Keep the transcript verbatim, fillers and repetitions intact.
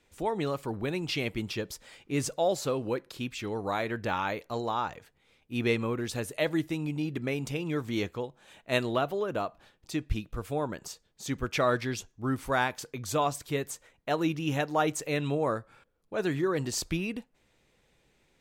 Formula for winning championships is also what keeps your ride or die alive. eBay Motors has everything you need to maintain your vehicle and level it up to peak performance. Superchargers, roof racks, exhaust kits, L E D headlights, and more. Whether you're into speed